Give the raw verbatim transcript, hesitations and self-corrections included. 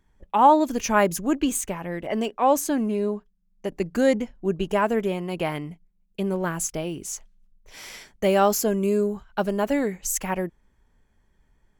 all of the tribes would be scattered, and they also knew that the good would be gathered in again in the last days. They also knew of another scattered